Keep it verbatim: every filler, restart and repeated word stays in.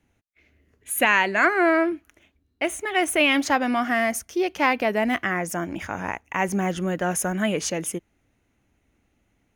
سلام. اسم قصه امشب ما هست که یک کرگدن ارزان می‌خواهد از مجموعه داستان‌های شلسی.